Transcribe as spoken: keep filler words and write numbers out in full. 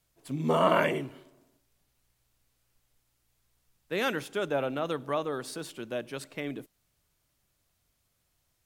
It's mine. They understood that another brother or sister that just came to